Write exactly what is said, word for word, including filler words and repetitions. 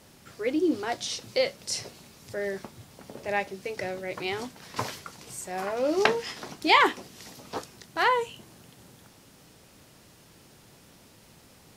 pretty much it for that I can think of right now. So, yeah. Bye.